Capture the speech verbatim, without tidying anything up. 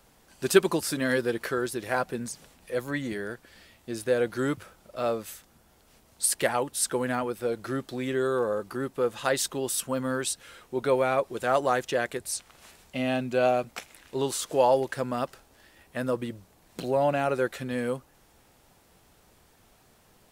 The typical scenario that occurs, that happens every year, is that a group of scouts going out with a group leader or a group of high school swimmers will go out without life jackets, and uh, a little squall will come up and they'll be blown out of their canoe